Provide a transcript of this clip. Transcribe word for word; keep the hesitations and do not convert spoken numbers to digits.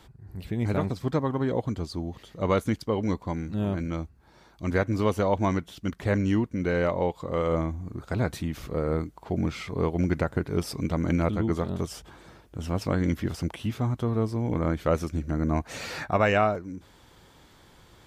Ich will nicht halt sagen. Auch, das wurde aber, glaube ich, auch untersucht. Aber ist nichts bei rumgekommen ja. am Ende. Und wir hatten sowas ja auch mal mit mit Cam Newton, der ja auch äh, relativ äh, komisch äh, rumgedackelt ist. Und am Ende hat Luke, er gesagt, ja. dass das was war irgendwie was im Kiefer hatte oder so. Oder ich weiß es nicht mehr genau. Aber ja,